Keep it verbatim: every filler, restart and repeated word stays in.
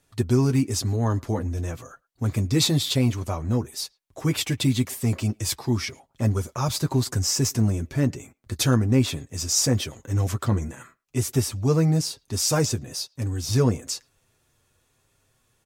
Debility is more important than ever. When conditions change without notice, quick strategic thinking is crucial. And with obstacles consistently impending, determination is essential in overcoming them. It's this willingness, decisiveness, and resilience